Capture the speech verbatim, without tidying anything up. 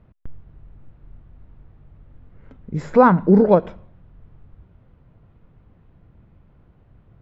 ислам урод